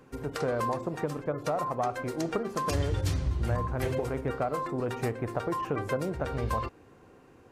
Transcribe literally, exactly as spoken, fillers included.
इस मौसम केंद्र के अनुसार हवा की ऊपरी सतह में घने कोहरे के कारण सूरज की तपिश जमीन तक नहीं पहुंची।